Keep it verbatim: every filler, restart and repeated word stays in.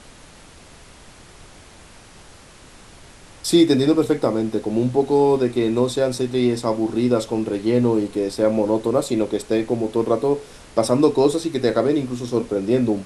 Sí, te entiendo perfectamente, como un poco de que no sean series aburridas con relleno y que sean monótonas, sino que esté como todo el rato pasando cosas y que te acaben incluso sorprendiendo un